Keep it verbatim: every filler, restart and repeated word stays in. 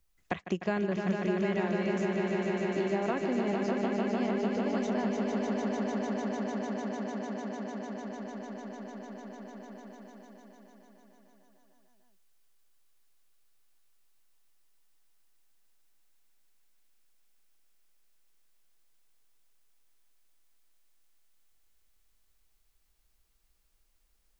practicando esa primera vez. Y la verdad que me pasó bien. ¿Cómo estás?